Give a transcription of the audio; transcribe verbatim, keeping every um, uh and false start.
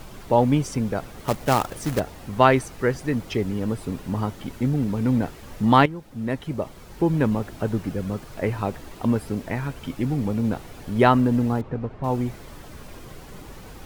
ꯄꯥꯎꯃꯤꯁꯤꯡꯗ ꯍꯞꯇꯥ ꯑꯁꯤꯗ ꯚꯥꯏꯁ ꯄ꯭ꯔꯦꯁꯤꯗꯦꯟꯠ ꯆꯦꯅꯤ ꯑꯃꯁꯨꯡ ꯃꯍꯥꯛꯀꯤ ꯏꯃꯨꯡ ꯃꯅꯨꯡꯅ ꯃꯥꯌꯣꯛꯅꯈꯤꯕ ꯄꯨꯝꯅꯃꯛ ꯑꯗꯨꯒꯤꯗꯃꯛ ꯑꯩꯍꯥꯛ ꯑꯃꯁꯨꯡ ꯑꯩꯍꯥꯛꯀꯤ ꯏꯃꯨꯡ ꯃꯅꯨꯡꯅ ꯌꯥꯝꯅ ꯅꯨꯡꯉꯥꯏꯇꯕ ꯐꯥꯎꯏ꯫